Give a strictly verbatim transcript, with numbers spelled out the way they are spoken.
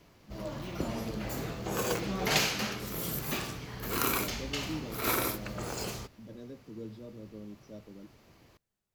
Benedetto quel giorno che ho iniziato dal